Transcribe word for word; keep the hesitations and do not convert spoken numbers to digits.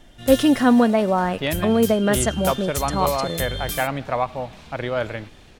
They can come when they like, only they mustn't want me to talk to them. Que haga mi trabajo arriba del ring.